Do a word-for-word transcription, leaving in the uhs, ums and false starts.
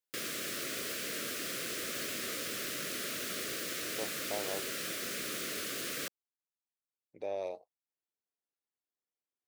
صح، فاهم قصدك. ده